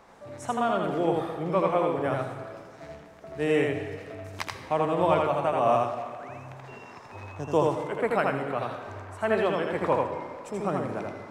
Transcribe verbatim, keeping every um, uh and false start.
삼만 원 주고 윤곽을 하고 그냥 내일 바로 넘어갈까 하다가 또 백패커 아닙니까? 산에 좀 백패커 충팡입니다.